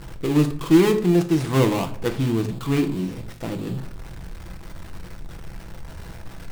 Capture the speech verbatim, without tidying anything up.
It was clear to Missus Verloc that he was greatly excited.